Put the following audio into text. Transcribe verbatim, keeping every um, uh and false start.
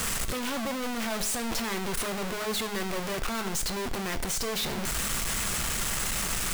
They had been in the house some time before the boys remembered their promise to meet them at the station.